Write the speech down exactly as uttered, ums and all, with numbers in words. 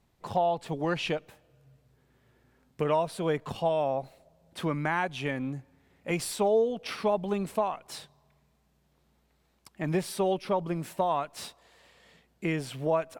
call to worship, but also a call to imagine a soul-troubling thought. And this soul-troubling thought is what